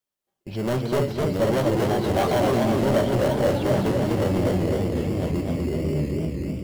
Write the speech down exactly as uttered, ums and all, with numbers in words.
Je m'inquiète de savoir que cela a organisé la présentation de